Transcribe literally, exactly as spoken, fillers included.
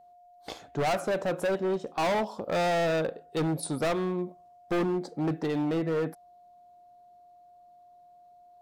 Du hast ja tatsächlich auch äh, im Zusammenbund mit den Mädels